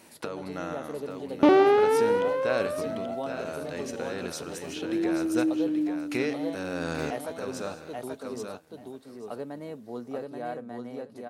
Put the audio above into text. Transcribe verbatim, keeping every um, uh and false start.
Una, una operazione militare condotta da Israele sulla striscia di Gaza che eh, ha causato